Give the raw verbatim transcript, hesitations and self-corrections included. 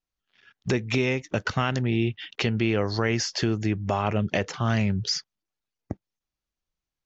The gig economy can be a race to the bottom at times.